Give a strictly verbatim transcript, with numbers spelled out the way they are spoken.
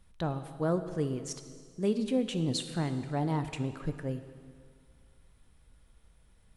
Doff, well pleased. Lady Georgina's friend ran after me quickly.